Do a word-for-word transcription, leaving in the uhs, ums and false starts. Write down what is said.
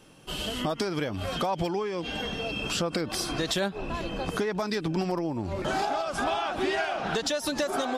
Atât vrem. Capul lui și atât. De ce? Că e banditul numărul unu. De ce sunteți nemulțumiți?